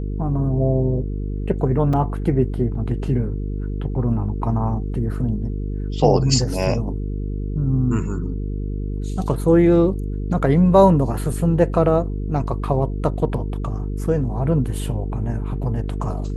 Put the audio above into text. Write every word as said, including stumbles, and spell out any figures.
あの、結構いろんなアクティビティができるところなのかなっていうふうにね、そうで思うんですけすね。ど、うん、うんうん。なんかそういう、なんかインバウンドが進んでからなんか変わったこととか、そういうのはあるんでしょうかね、箱根とか